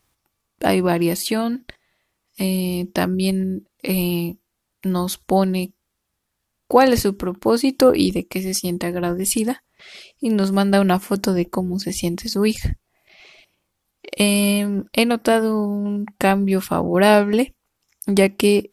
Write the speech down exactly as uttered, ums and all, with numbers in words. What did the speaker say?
hay variación. Eh, también eh, nos pone cuál es su propósito y de qué se siente agradecida, y nos manda una foto de cómo se siente su hija. Eh, he notado un cambio favorable, ya que